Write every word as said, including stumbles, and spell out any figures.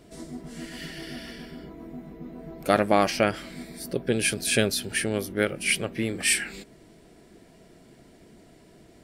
Karwasze. sto pięćdziesiąt tysięcy musimy zbierać. Napijmy się.